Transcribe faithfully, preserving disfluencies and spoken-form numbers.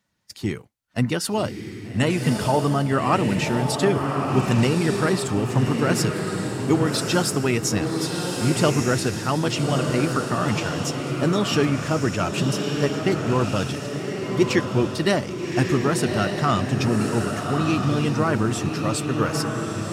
Q. And guess what? Now you can call them on your auto insurance too with the Name Your Price tool from Progressive. It works just the way it sounds. You tell Progressive how much you want to pay for car insurance, and they'll show you coverage options that fit your budget. Get your quote today at Progressive dot com to join the over twenty-eight million drivers who trust Progressive.